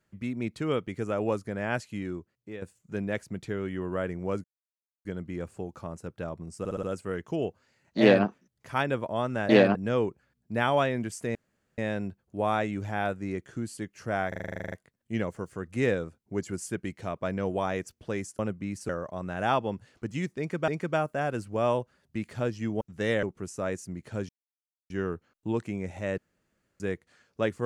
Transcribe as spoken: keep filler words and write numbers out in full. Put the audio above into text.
beat me to it because I was going to ask you if the next material you were writing was going to be a full concept album. So that, that's very cool. And yeah. kind of on that yeah. note, now I understand why you have the acoustic track, you know, for Forgive, which was Sippy Cup. I know why it's placed on a B-side on that album. But do you think about think about that as well because you want there so precise and because you're looking ahead, like for